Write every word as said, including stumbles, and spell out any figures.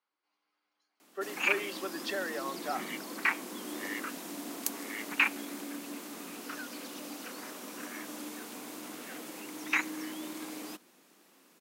Pretty pleased with the cherry on top.